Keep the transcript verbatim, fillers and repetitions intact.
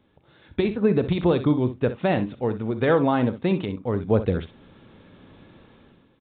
Basically, the people at Google's defense or their line of thinking or what they're